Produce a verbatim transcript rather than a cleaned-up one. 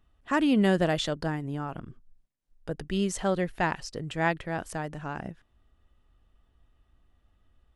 How do you know that I shall die in the autumn?" But the bees held her fast and dragged her outside the hive.